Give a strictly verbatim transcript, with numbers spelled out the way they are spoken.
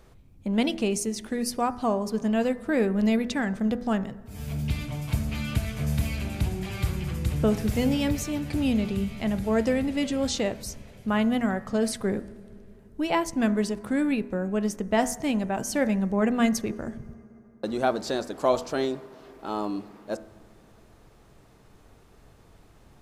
In many cases, crews swap hulls with another crew when they return from deployment. Both within the M C M community and aboard their individual ships, minemen are a close group. We asked members of Crew Reaper what is the best thing about serving aboard a minesweeper. You have a chance to cross-train. Um, that's